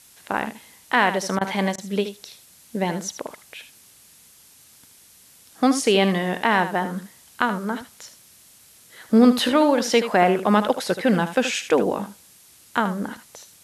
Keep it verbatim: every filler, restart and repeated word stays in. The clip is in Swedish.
är det som att hennes blick vänds bort. Hon ser nu även annat. Hon tror sig själv om att också kunna förstå annat.